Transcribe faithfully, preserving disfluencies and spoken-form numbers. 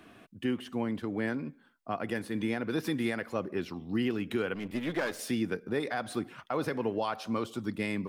Duke's going to win uh, against Indiana, but this Indiana club is really good. I mean, did you guys see that? They absolutely – I was able to watch most of the game